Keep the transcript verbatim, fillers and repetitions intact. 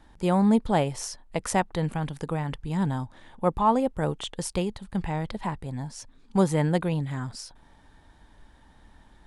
the only place, except in front of the grand piano, where Polly approached a state of comparative happiness, was in the greenhouse.